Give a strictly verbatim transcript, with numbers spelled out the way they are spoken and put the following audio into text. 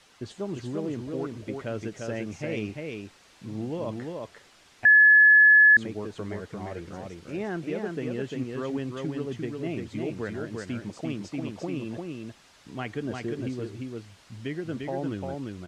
This film is really important because it's saying, hey, hey, look, look, make this for American audience. And the other thing is you throw in two really big names, Yul Brynner and Steve McQueen. Steve McQueen, my goodness, he was he was bigger than Paul Newman.